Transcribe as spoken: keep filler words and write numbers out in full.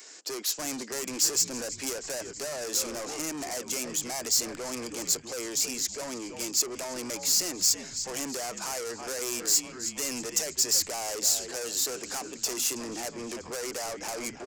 to explain the grading system that P F F does, you know, him at James Madison going against the players he's going against, it would only make sense for him to have higher grades than the Texas guys because of the competition and having to grade out how you